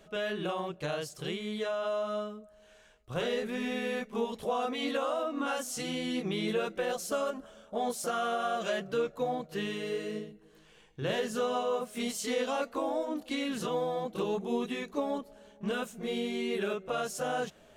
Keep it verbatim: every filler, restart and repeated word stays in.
Lancastria, prévu pour trois mille hommes à six mille personnes, on s'arrête de compter. Les officiers racontent qu'ils ont au bout du compte neuf mille passages.